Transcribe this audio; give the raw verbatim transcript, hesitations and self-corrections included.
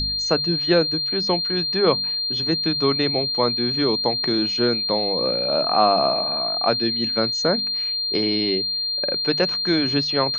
ça devient de plus en plus dur. Je vais te donner mon point de vue en tant que jeune dans, euh, à, à deux mille vingt-cinq et euh, peut-être que je suis en